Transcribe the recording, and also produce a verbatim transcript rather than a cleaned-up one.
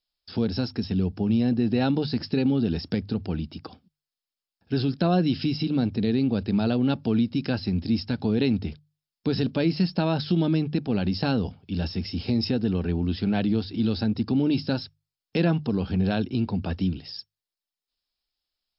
fuerzas que se le oponían desde ambos extremos del espectro político. Resultaba difícil mantener en Guatemala una política centrista coherente, pues el país estaba sumamente polarizado y las exigencias de los revolucionarios y los anticomunistas eran por lo general incompatibles.